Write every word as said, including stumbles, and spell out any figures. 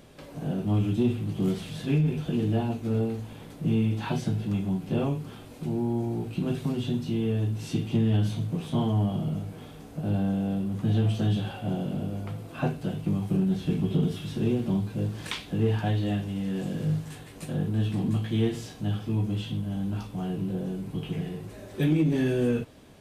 موجودين في البطولة السويسرية، تخلي اللاعب يتحسن في النيفو نتاعو، وكي ما تكونش انت ديسيبليني على مية بالمية ما تنجمش تنجح حتى كما يقولوا الناس في البطولة السويسرية. دونك هذه حاجة يعني نجمو مقياس ناخذوه باش نحكموا على البطولة هذه. أمين،